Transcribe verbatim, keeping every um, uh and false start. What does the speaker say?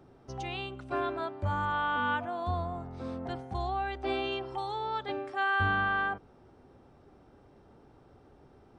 Drink from a bottle before they hold a cup.